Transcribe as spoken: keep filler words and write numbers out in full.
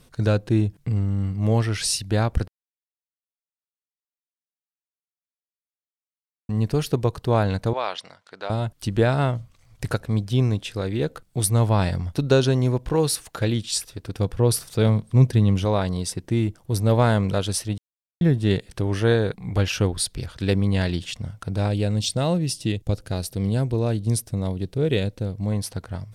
когда ты м- можешь себя продвигать. Не то чтобы актуально, это важно, когда тебя, ты как медийный человек узнаваем. Тут даже не вопрос в количестве, тут вопрос в твоем внутреннем желании. Если ты узнаваем даже среди людей, это уже большой успех для меня лично. Когда я начинал вести подкаст, у меня была единственная аудитория, это мой Инстаграм.